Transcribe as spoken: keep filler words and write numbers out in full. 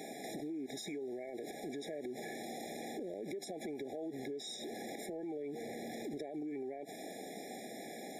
glue to seal around it. We just had to uh, get something to hold this firmly without moving around.